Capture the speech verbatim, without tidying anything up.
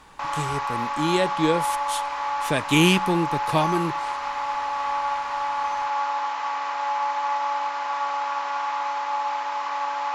geben. Ihr dürft Vergebung bekommen.